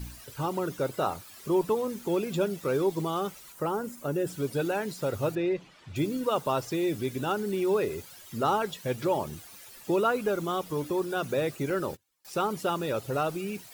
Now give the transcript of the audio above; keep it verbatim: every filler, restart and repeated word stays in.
અથામણ કરતા proton collision પ્રયોગમાં France અને સ્વિટ્ઝરલેન્ડ સરહદે જીનીવા પાસે વિજ્ઞાનીઓએ લાર્જ હેડ્રોન કોલાઇડરમાં પ્રોટોનના બે કિરણો સામસામે અથડાવી